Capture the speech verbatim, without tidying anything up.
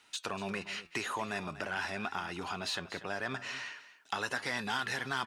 astronomy Tychonem Brahem a Johannesem Keplerem, ale také nádherná